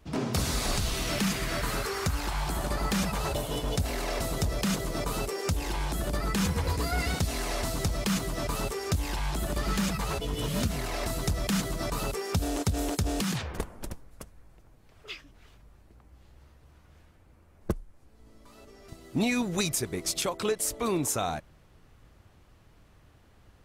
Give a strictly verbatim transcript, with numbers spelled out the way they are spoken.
New Weetabix chocolate spoon size.